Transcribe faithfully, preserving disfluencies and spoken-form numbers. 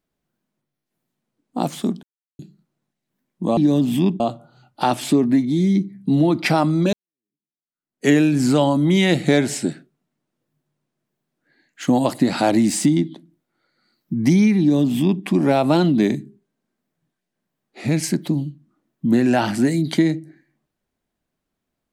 افسردگی و یا زود افسردگی مکمل الزامی حرصه. شما وقتی حریصید دیر یا زود تو روند حرصتون به لحظه اینکه